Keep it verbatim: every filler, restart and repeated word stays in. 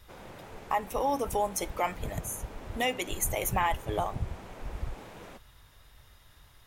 And for all the vaunted grumpiness, nobody stays mad for long.